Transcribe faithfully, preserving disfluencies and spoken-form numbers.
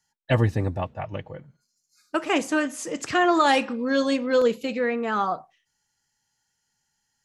everything about that liquid. Okay, so it's it's kind of like really, really figuring out